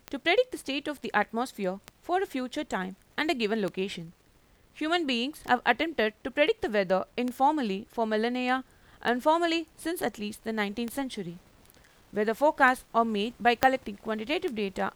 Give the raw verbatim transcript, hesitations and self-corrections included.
to predict the state of the atmosphere for a future time and a given location. Human beings have attempted to predict the weather informally for millennia and formally since at least the nineteenth century. Weather forecasts are made by collecting quantitative data